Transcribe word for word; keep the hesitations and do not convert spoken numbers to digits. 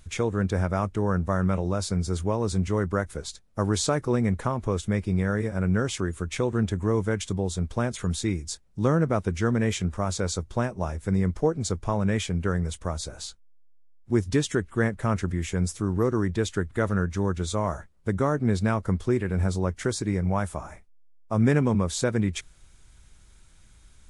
children to have outdoor environmental lessons as well as enjoy breakfast, a recycling and compost making area and a nursery for children to grow vegetables and plants from seeds, learn about the germination process of plant life and the importance of pollination during this process. With district grant contributions through Rotary District Governor George Azar, the garden is now completed and has electricity and Wi-Fi. A minimum of seventy